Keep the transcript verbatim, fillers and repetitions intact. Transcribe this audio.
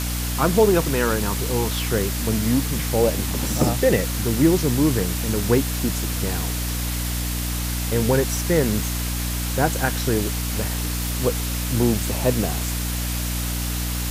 I'm holding up an arrow right now to illustrate when you control it and uh-huh. spin it, the wheels are moving and the weight keeps it down. And when it spins, that's actually the, what moves the head mass.